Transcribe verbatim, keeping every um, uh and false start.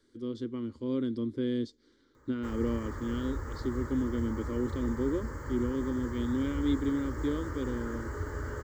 que todo sepa mejor, entonces nada, bro, al final así fue como que me empezó a gustar un poco y luego como que no era mi primera opción, pero